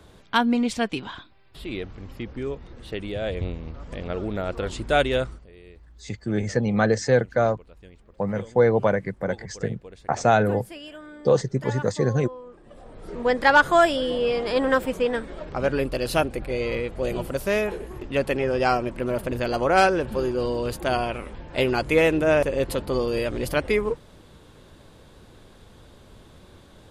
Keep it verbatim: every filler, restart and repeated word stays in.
administrativa. Sí, en principio sería en, en alguna transitaria. Eh, si es que hubiese animales cerca, poner fuego para que, para que estén a salvo. Todo ese tipo de situaciones, ¿no? Buen trabajo y en, en una oficina. A ver lo interesante que pueden ofrecer. Yo he tenido ya mi primera experiencia laboral, he podido estar en una tienda, he hecho todo de administrativo.